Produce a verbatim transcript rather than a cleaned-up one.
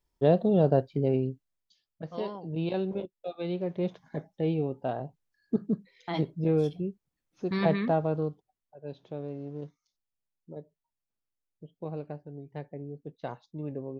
है तो ज्यादा अच्छी लगेगी। वैसे ओ। रियल में स्ट्रॉबेरी का टेस्ट खट्टा ही होता है। जो अच्छा। होती उससे हम्म हम्म। खट्टापन होता है स्ट्रॉबेरी में। बट उसको हल्का सा मीठा करिए, उसको चाशनी में डुबो